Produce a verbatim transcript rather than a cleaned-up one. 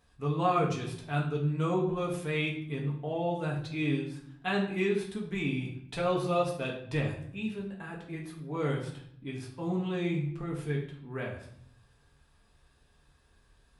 the largest and the nobler faith in all that is and is to be, tells us that death, even at its worst, is only perfect rest.